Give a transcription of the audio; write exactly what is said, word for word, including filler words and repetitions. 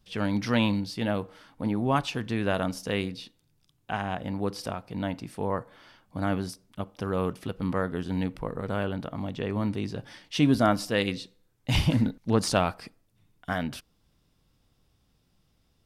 during Dreams, you know, when you watch her do that on stage uh, in Woodstock in ninety-four, when I was up the road flipping burgers in Newport, Rhode Island on my J one visa, she was on stage in Woodstock and